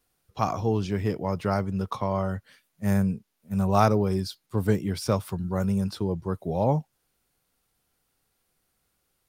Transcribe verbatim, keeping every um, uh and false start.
potholes you're hit while driving the car, and in a lot of ways prevent yourself from running into a brick wall.